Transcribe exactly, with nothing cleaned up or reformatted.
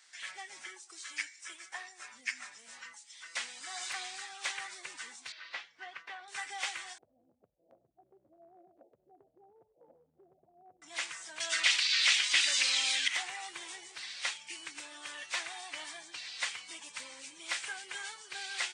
나는 듣고 싶지 않은데 내 맘 알아왔는데 왜 떠나가냐 서 네가 원하는 그걸 알아 내게 보이면서 눈물